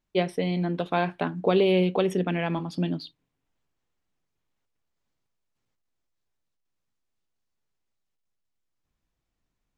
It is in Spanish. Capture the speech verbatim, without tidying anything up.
que hacen en Antofagasta? ¿Cuál es, cuál es el panorama más o menos?